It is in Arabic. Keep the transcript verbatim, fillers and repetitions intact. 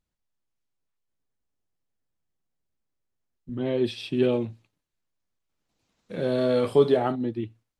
ماشي يلا. آه خد يا عم دي.